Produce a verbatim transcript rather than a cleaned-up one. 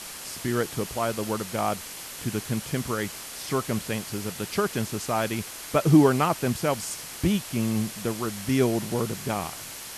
Spirit to apply the Word of God to the contemporary circumstances of the church and society, but who are not themselves speaking the revealed Word of God.